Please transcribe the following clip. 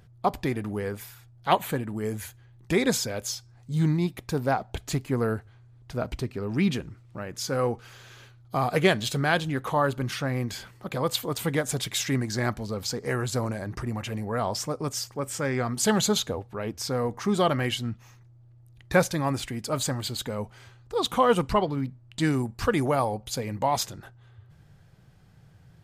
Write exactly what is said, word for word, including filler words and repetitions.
updated with, outfitted with data sets unique to that particular to that particular region, right? So uh, again, just imagine your car has been trained. Okay, let's let's forget such extreme examples of, say, Arizona and pretty much anywhere else. Let, let's let's say um, San Francisco, right? So cruise automation testing on the streets of San Francisco. Those cars would probably do pretty well, say, in Boston.